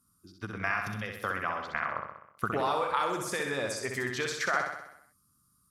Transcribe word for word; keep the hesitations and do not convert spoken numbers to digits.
did the math and you made thirty dollars an hour. For well, I would, I would say this. If you're just track,